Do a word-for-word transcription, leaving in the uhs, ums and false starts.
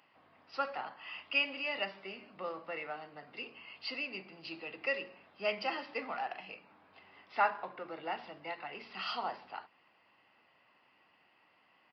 स्वतः केंद्रीय रस्ते व परिवहन मंत्री श्री नितीनजी गडकरी यांच्या हस्ते होणार आहे सात ऑक्टोबरला संध्याकाळी सहा वाजता।